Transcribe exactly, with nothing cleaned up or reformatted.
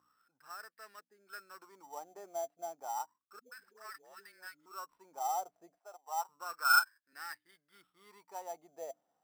ಭಾರತ ಮತ್ತು ಇಂಗ್ಲೆಂಡ್ ನಡುವಿನ one day match ನಾಗ ಯುವರಾಜ್ ಸಿಂಗ್ ಆರ್ ಸಿಕ್ಸರ್ ಬಾರಿಸಿದಾಗ ನಾ ಹಿಗ್ಗಿ ಹೀರಿಕಾಯಿ ಆಗಿದ್ದೆ.